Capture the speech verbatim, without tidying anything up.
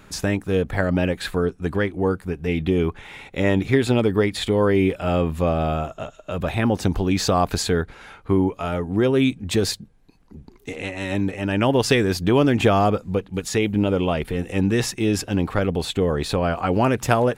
Thank the paramedics for the great work that they do. And here's another great story of uh, of a Hamilton police officer who uh, really just, and and I know they'll say this, doing their job, but but saved another life. And, and this is an incredible story. So I, I want to tell it.